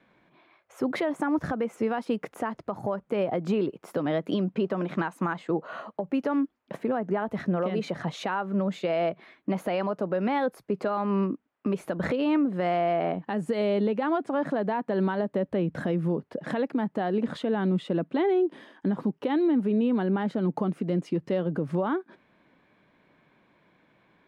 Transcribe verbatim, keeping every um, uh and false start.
סוג של שם אותך בסביבה שהיא קצת פחות uh, אג'ילית, זאת אומרת אם פתאום נכנס משהו, או פתאום אפילו האתגר הטכנולוגי כן. שחשבנו שנסיים אותו במרץ, פתאום מסתבכים ו... אז uh, לגמרי צריך לדעת על מה לתת את ההתחייבות. חלק מהתהליך שלנו של הפלנינג, אנחנו כן מבינים על מה יש לנו קונפידנס יותר גבוה,